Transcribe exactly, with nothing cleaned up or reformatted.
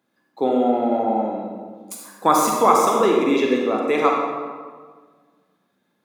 com, com a situação da igreja da Inglaterra